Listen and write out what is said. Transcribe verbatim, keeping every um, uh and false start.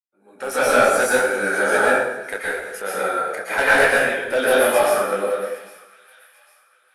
المنتزه زمان زمان كانت كانت حاجه تانيه، ده اللي انا بحصل دلوقتي.